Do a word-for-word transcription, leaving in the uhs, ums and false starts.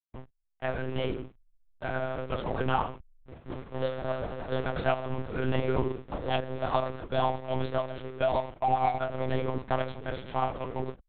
Nee, dat is ook nou. Ik heb zelf een nieuw, ja, wel, wel, wel, wel, kan ik best vaak goed.